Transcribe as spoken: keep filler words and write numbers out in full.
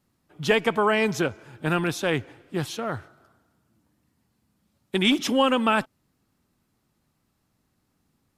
Jacob Aranza. And I'm going to say, yes, sir. And each one of my